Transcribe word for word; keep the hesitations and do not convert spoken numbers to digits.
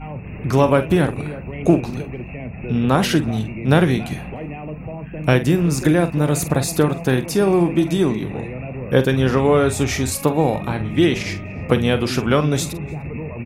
Глава первая. Куклы. Наши дни. Норвегия. Один взгляд на распростертое тело убедил его. Это не живое существо, а вещь, по неодушевленности